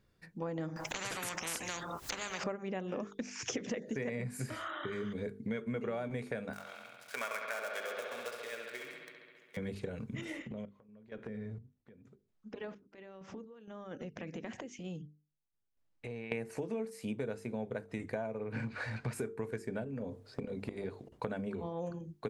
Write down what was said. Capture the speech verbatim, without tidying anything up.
Bueno, era como que no, era mejor mirarlo que practicar. Sí, sí, sí, me, me, me probaban y me dijeron, "Ah, se me arrancaba la pelota cuando hacía el drill". Y me dijeron, no, mejor no quédate viendo. Pero, pero fútbol no, eh, ¿practicaste? Sí. Eh, fútbol sí, pero así como practicar para ser profesional no, sino que ju- con amigos. Como un,